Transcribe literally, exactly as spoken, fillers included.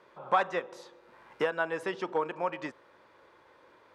budget ya non-essential commodities